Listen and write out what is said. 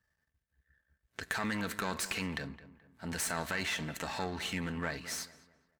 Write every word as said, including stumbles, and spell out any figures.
The coming of God's kingdom and the salvation of the whole human race